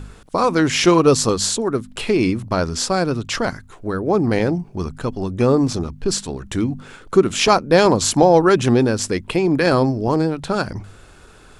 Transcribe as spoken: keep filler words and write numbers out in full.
Father showed us a sort of cave by the side of the track where one man, with a couple of guns and a pistol or two, could have shot down a small regiment as they came down one at a time.